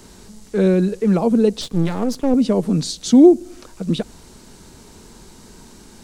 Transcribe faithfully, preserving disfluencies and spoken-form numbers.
äh, im Laufe des letzten Jahres, glaube ich, auf uns zu, hat mich